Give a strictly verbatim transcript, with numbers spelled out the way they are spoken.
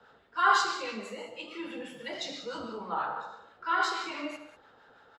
Kan şekerimizin iki yüzün üstüne çıktığı durumlardır. Kan şekerimiz